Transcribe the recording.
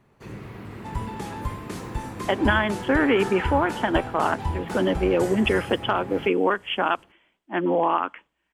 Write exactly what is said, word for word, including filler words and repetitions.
At nine thirty, before ten o'clock, there's going to be a winter photography workshop and walk